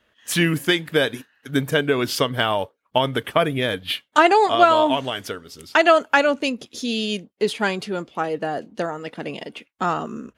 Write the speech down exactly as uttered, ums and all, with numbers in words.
to think that Nintendo is somehow on the cutting edge. I don't. Of, well, uh, online services. I don't. I don't think he is trying to imply that they're on the cutting edge. Um,